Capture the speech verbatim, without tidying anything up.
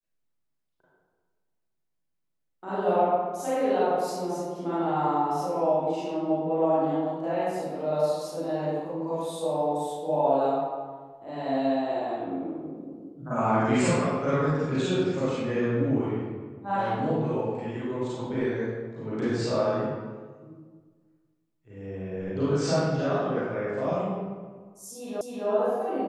Allora, sai che la prossima settimana sarò vicino Bologna, a Monterenzo, per sostenere il concorso scuola. Ehm, Dai, mi fa veramente piacere, ti faccio i miei auguri. È un ah, mondo che io conosco bene, come ben sai, e dove sai già dove andrai a farlo? sì, lo vado a fare in